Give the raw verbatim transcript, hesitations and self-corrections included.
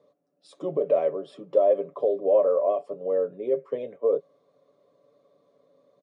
Scuba divers who dive in cold water often wear neoprene hoods.